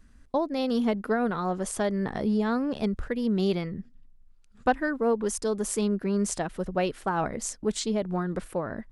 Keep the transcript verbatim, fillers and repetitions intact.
Old Nanny had grown all of a sudden a young and pretty maiden, but her robe was still the same green stuff with white flowers, which she had worn before.